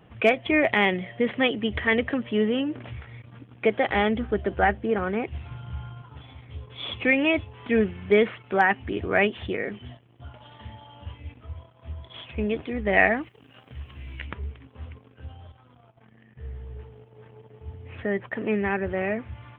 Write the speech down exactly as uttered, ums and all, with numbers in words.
Get your end. This might be kind of confusing. Get the end with the black bead on it. String it through this black bead right here. String it through there. So it's coming out of there.